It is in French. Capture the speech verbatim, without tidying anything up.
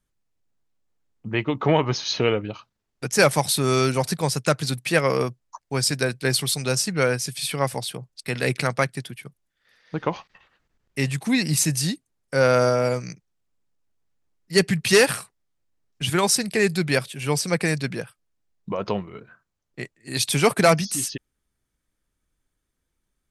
Mais co- comment elle peut se fissurer la bière? Bah, tu sais, à force, euh, genre, tu sais, quand ça tape les autres pierres euh, pour essayer d'aller d'aller sur le centre de la cible, elle s'est fissurée à force, tu vois. Parce qu'elle, avec l'impact et tout, tu vois. D'accord. Et du coup, il, il s'est dit, euh, il n'y a plus de pierre, je vais lancer une canette de bière, tu vois. Je vais lancer ma canette de bière. Bah attends, mais... Et, et je te jure que Si, l'arbitre, si.